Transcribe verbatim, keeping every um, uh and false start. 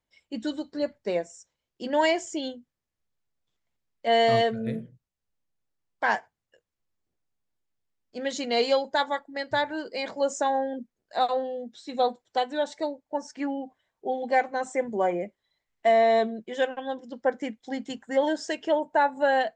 e tudo o que lhe apetece. E não é assim. Um, ok. Pá, imagina, ele estava a comentar em relação a um possível deputado, eu acho que ele conseguiu o lugar na Assembleia. Um, eu já não me lembro do partido político dele, eu sei que ele estava